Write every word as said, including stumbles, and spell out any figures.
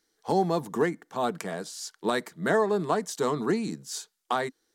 home of great podcasts like Marilyn Lightstone Reads, I